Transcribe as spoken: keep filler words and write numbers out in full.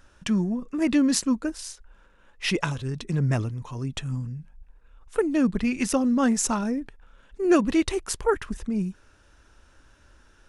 Do, my dear Miss Lucas," she added in a melancholy tone, "for nobody is on my side. Nobody takes part with me."